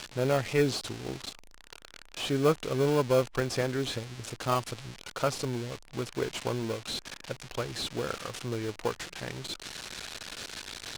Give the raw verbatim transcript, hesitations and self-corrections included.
None are his tools. She looked a little above Prince Andrew's head with the confident, accustomed look with which one looks at the place where a familiar portrait hangs.